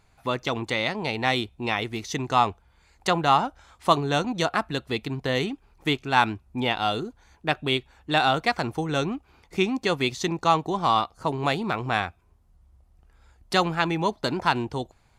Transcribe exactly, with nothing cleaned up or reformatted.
vợ chồng trẻ ngày nay ngại việc sinh con. Trong đó, phần lớn do áp lực về kinh tế, việc làm, nhà ở, đặc biệt là ở các thành phố lớn, khiến cho việc sinh con của họ không mấy mặn mà. Trong hai mươi mốt tỉnh thành thuộc